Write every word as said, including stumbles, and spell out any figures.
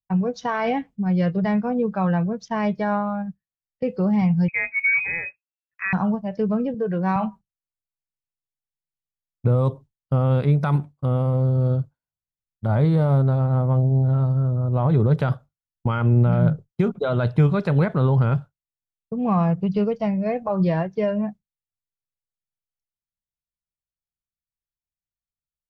làm website á, mà giờ tôi đang có nhu cầu làm website cho cái cửa hàng thời trang. Ông có thể tư vấn giúp tôi được không? Được, ờ, yên tâm, ờ, để ờ, Văn ờ, lo vụ đó cho. Mà Ừ. ờ, trước giờ là chưa có trang web nào luôn hả? Đúng rồi, tôi chưa có trang web bao giờ hết trơn á.